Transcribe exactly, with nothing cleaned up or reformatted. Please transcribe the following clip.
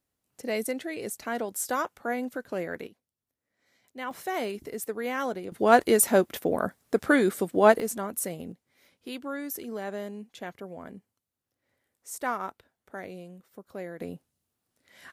Today's entry is titled, Stop Praying for Clarity. Now faith is the reality of what is hoped for, the proof of what is not seen. Hebrews eleven, chapter one. Stop praying for clarity.